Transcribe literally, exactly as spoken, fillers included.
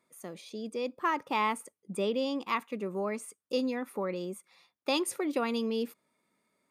So she did podcast, Dating After Divorce in Your forties. Thanks for joining me.